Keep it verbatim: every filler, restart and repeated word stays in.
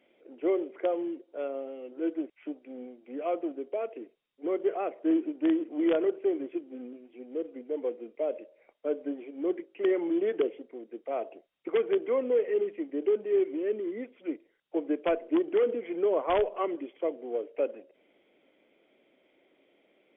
Jones come uh, latest should be out of the party. Not us. They, they, we are not saying they should, be, should not be members of the party, but they should not claim leadership of the party because they don't know anything. They don't have any history of the party. They don't even know how armed struggle was started.